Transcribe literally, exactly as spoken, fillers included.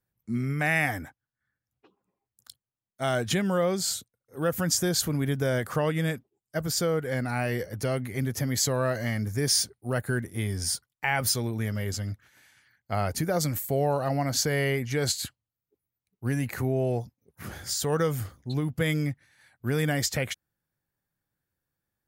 man. Uh, Jim Rose referenced this when we did the Crawl Unit episode, and I dug into Timisoara, and this record is absolutely amazing. Uh, two thousand four, I want to say, just really cool, sort of looping, really nice texture.